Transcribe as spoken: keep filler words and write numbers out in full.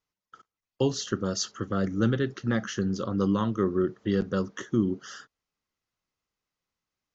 Ulsterbus provide limited connections on the longer route via Belcoo.